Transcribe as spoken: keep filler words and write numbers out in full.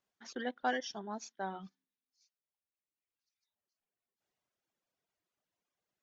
مسئول کار شماستا.